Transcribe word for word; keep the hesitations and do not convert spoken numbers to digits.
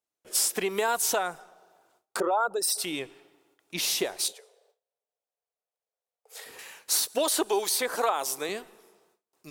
стремятся к радости и счастью. Способы у всех разные,